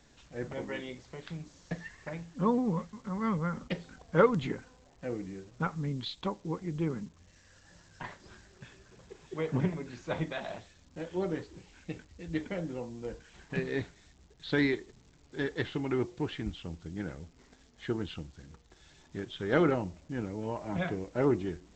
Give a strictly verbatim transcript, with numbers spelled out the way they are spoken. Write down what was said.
Remember any expressions, Frank? Oh, well, well, hold you. Hold you. That means stop what you're doing. when, when would you say that? Uh, well, it, it depends on the... Uh, say, uh, if somebody were pushing something, you know, shoving something, you'd say, hold on, you know, or yeah. Hold you.